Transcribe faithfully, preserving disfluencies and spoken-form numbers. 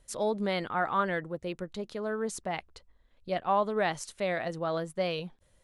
Old men are honored with a particular respect, yet all the rest fare as well as they.